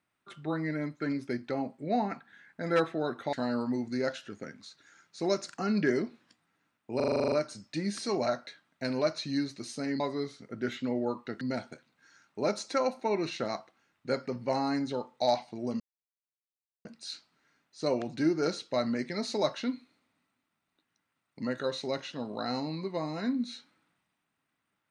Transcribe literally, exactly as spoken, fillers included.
it's bringing in things they don't want, and therefore it calls try and remove the extra things. So let's undo, let's deselect, and let's use the same causes additional work to method. Let's tell Photoshop that the vines are off limits. So we'll do this by making a selection. We'll make our selection around the vines.